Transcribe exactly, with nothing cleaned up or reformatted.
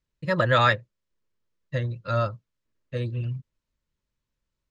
đi khám bệnh rồi thì ờ thì